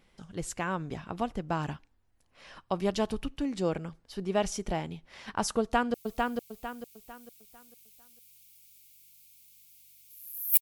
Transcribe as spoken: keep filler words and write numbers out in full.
le scambia, a volte bara. Ho viaggiato tutto il giorno su diversi treni, ascoltando, ascoltando, ascoltando, ascoltando, ascoltando, ascoltando.